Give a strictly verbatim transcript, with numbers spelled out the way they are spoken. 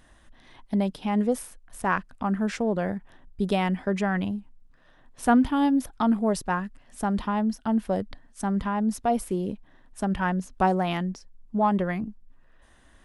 and a canvas sack on her shoulder, began her journey. Sometimes on horseback, sometimes on foot, sometimes by sea, sometimes by land, wandering.